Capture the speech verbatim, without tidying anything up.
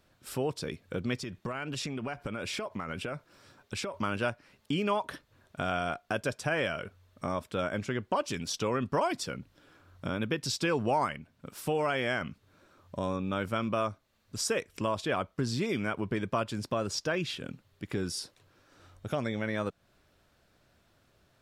forty, admitted brandishing the weapon at a shop manager, a shop manager, Enoch uh, Adateo, after entering a Budgens store in Brighton uh, in a bid to steal wine at four a.m. on November the sixth last year. I presume that would be the Budgens by the station, because I can't think of any other...